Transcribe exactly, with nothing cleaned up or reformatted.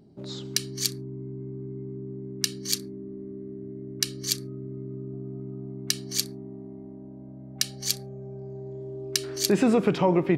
This is a photography